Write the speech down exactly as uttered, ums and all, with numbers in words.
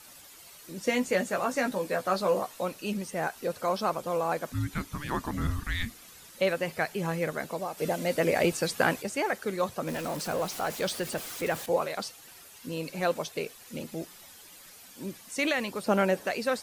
Sen sijaan siellä asiantuntijatasolla on ihmisiä, jotka osaavat olla aika pyytettäviä, aika nöyriä. Eivät ehkä ihan hirveän kovaa pidä meteliä itsestään. Ja siellä kyllä johtaminen on sellaista, että jos et sä pidä puolias, niin helposti, niin kuin, silleen niin kuin sanon, että isoissa